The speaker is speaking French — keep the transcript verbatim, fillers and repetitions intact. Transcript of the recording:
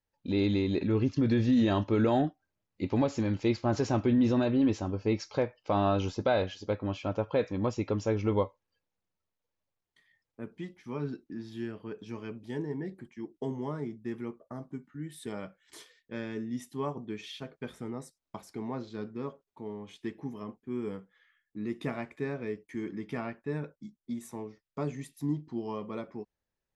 les, les- les- le rythme de vie est un peu lent. Et pour moi, c'est même fait exprès. Enfin, ça, c'est un peu une mise en avis, mais c'est un peu fait exprès. Enfin, je sais pas, je sais pas comment je suis interprète, mais moi, c'est comme ça que je le vois. Et puis, tu vois, j'aurais j'aurais bien aimé que tu, au moins, il développe un peu plus euh, euh, l'histoire de chaque personnage, parce que moi, j'adore quand je découvre un peu euh, les caractères et que les caractères, ils, ils sont pas juste mis pour, euh, voilà, pour